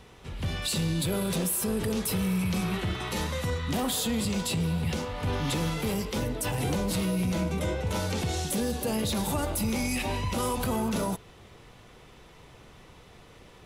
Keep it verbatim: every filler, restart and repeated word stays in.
寻找这四个题，闹市激情，这边也太拥挤，自带上话题，好空洞。